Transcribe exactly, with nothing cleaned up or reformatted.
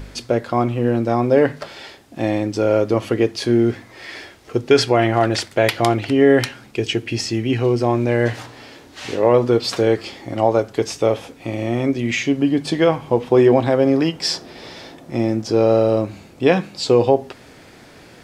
It's back on here and down there. And uh, don't forget to put this wiring harness back on here. Get your P C V hose on there, your oil dipstick, and all that good stuff, and you should be good to go. Hopefully you won't have any leaks. And uh, yeah, so hope